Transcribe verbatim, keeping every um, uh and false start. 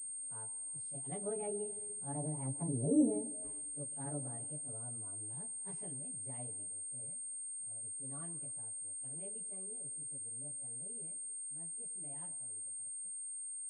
आप उससे अलग हो जाइए। और अगर ऐसा नहीं है तो कारोबार के तमाम मामला असल में जायज़ ही होते हैं और इत्मीनान के साथ वो करने भी चाहिए। उसी से दुनिया चल रही है, बस इस मेयार पर उनको